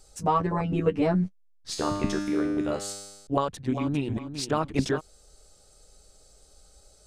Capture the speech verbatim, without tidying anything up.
Bothering you again? Stop interfering with us. What do you mean, stop inter-